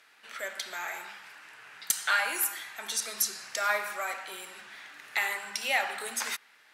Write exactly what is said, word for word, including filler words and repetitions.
Prepped my eyes. I'm just going to dive right in, and yeah, we're going to be